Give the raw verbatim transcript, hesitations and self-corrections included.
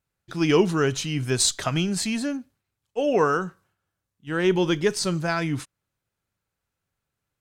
overachieve this coming season, or you're able to get some value